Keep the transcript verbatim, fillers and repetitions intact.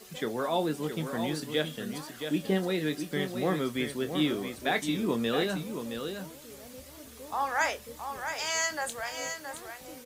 We're always looking for new suggestions. We can't wait to experience more movies with you. Back to you, Amelia. All right, all right. And that's right. And that's right.